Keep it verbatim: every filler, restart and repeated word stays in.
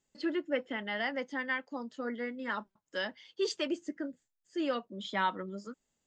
Çocuk veterinere veteriner kontrollerini yaptı. Hiç de bir sıkıntısı yokmuş yavrumuzun.